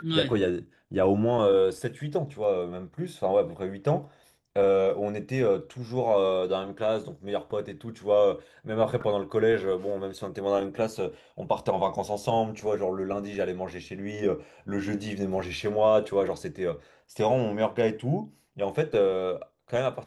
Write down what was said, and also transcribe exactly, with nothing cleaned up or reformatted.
Il y a quoi? Il Ouais. y a, il y a au moins euh, sept huit ans, tu vois, euh, même plus, enfin ouais, à peu près huit ans. Euh, on était euh, toujours euh, dans la même classe, donc meilleurs potes et tout, tu vois. Même après, pendant le collège, euh, bon, même si on était dans la même classe, euh, on partait en vacances ensemble, tu vois. Genre le lundi, j'allais manger chez lui, euh, le jeudi, il venait manger chez moi, tu vois. Genre c'était euh, c'était vraiment mon meilleur gars et tout. Et en fait, euh, quand même, à